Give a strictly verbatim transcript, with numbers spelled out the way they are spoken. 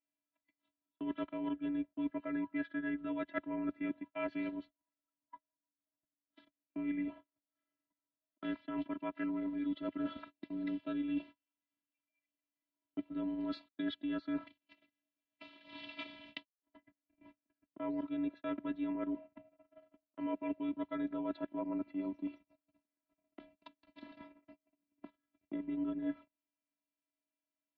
સો ટકા ઓર્ગેનિક, કોઈ પ્રકારની પેસ્ટિસાઇડ દવા છાંટવામાં નથી આવતી. આ છે એ વસ્તુ જોઈ લઈએ. એક જામફળ પાકેલું હોય મેળું છે, આપણે એને ઉતારી લઈએ. એકદમ મસ્ત ટેસ્ટી હશે. આ ઓર્ગેનિક શાકભાજી અમારું, આમાં પણ કોઈ પ્રકારની દવા છાંટવામાં નથી આવતી. એ બેંગન